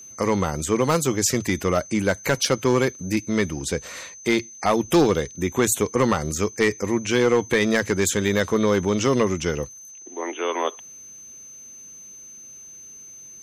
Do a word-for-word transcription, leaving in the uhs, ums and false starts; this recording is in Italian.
romanzo, un romanzo che si intitola Il cacciatore di meduse, e autore di questo romanzo è Ruggero Pegna, che adesso è in linea con noi. Buongiorno Ruggero. Buongiorno a tutti.